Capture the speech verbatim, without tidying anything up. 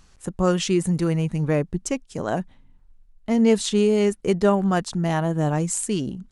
Suppose she isn't doing anything very particular, and if she is, it don't much matter that I see.